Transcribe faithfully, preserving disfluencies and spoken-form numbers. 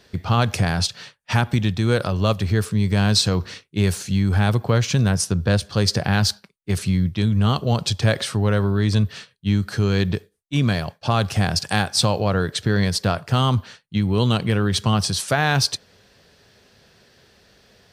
podcast. Happy to do it. I love to hear from you guys. So if you have a question, that's the best place to ask. If you do not want to text for whatever reason, you could email podcast at saltwater experience dot com. You will not get a response as fast.